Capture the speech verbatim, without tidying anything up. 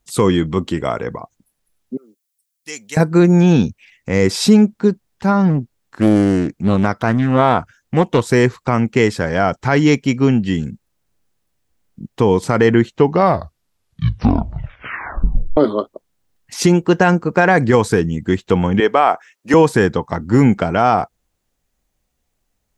そういう武器があれば。で、逆に、えー、シンクタンクの中には、元政府関係者や退役軍人とされる人が、はいはい、シンクタンクから行政に行く人もいれば、行政とか軍から